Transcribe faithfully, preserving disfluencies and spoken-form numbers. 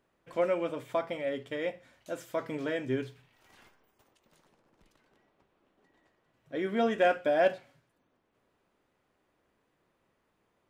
corner with a fucking A K? That's fucking lame, dude. Are you really that bad?